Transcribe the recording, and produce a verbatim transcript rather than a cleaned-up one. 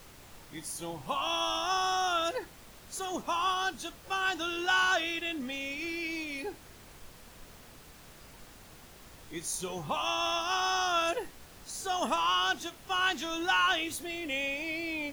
It's so hard, so hard to find the light in me. It's so hard, so hard to find your life's meaning.